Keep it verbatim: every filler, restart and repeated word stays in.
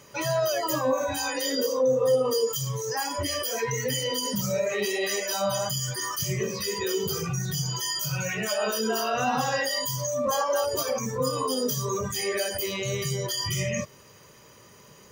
बालापनको